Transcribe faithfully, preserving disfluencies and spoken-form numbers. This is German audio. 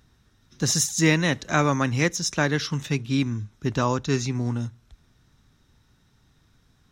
Das ist sehr nett, aber mein Herz ist leider schon vergeben, bedauerte Simone.